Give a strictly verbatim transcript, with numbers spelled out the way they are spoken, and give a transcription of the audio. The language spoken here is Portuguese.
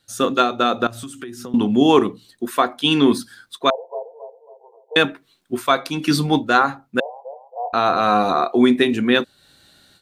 da, da, da suspeição do Moro, o Fachin nos quarenta tempo, o Fachin quis mudar, né, a, a, o entendimento